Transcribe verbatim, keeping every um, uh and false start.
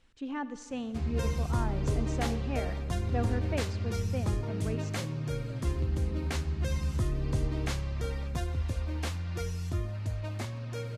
She had the same beautiful eyes and sunny hair, though her face was thin and wasted.